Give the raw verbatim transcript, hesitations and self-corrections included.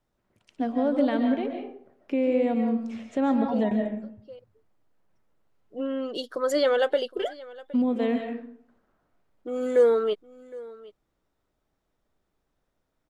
los Juegos del Hambre, que um, se llama Ok. Mother. Mm, ¿y cómo se llama la película? Mother. No, mira.